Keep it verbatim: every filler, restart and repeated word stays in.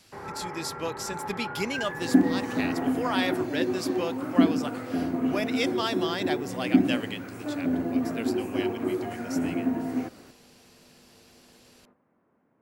To this book since the beginning of this podcast. Before I ever read this book, before I was like, when in my mind I was like, I'm never getting to the chapter books. There's no way I'm going to be doing this thing. And